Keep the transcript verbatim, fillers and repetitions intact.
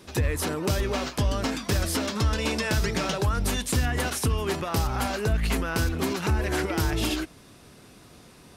Days and where you were born, there's some money in every girl. I want to tell your story about a lucky man who had a crash.